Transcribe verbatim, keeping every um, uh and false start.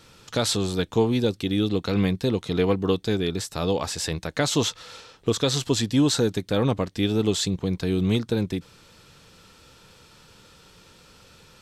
casos de COVID adquiridos localmente, lo que eleva el brote del estado a sesenta casos. Los casos positivos se detectaron a partir de los cincuenta y un mil treinta y